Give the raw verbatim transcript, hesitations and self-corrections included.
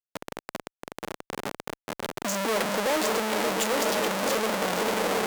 Сбер, куда установить джойстики на телефон?